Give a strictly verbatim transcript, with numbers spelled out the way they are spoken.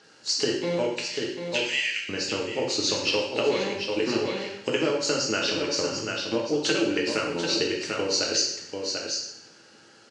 Steve och med Snow också som tjugoåtta år liksom. Och det var också en sån där som liksom var otroligt framgångsrik på